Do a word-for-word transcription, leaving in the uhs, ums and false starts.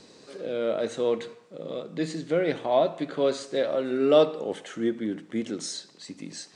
uh, I thought uh, this is very hard because there are a lot of tribute Beatles C Ds.